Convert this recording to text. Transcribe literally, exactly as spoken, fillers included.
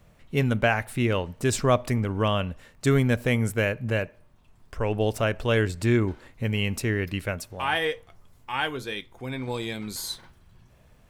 in the backfield, disrupting the run, doing the things that, that Pro Bowl type players do in the interior defensive line. I I was a Quinnen Williams